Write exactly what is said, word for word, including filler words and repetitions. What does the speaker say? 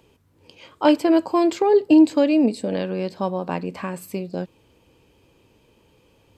آیتم کنترل اینطوری میتونه روی تاب‌آوری تاثیر داره.